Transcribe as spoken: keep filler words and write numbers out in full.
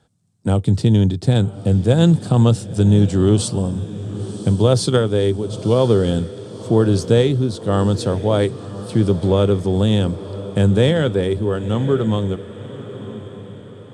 Now continuing to ten, and then cometh the New Jerusalem, and blessed are they which dwell therein, for it is they whose garments are white through the blood of the Lamb, and they are they who are numbered among the